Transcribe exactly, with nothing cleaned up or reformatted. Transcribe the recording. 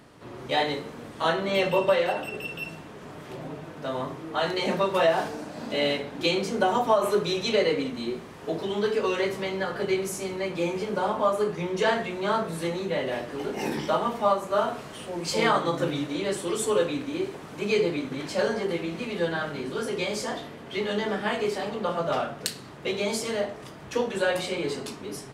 Yani anneye babaya tamam anneye babaya e, gencin daha fazla bilgi verebildiği, okulundaki öğretmenine, akademisyenine gencin daha fazla güncel dünya düzeniyle alakalı daha fazla şey anlatabildiği ve soru sorabildiği, dig edebildiği, challenge edebildiği bir dönemdeyiz. Dolayısıyla gençlerin önemi her geçen gün daha da arttı. Ve gençlere çok güzel bir şey yaşadık biz.